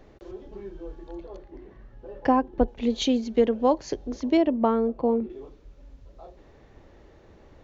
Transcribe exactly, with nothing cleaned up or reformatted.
как подключить sberbox к сбербанку